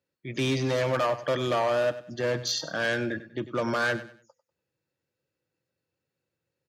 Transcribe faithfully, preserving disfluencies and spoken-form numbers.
It is named after lawyer, judge, and diplomat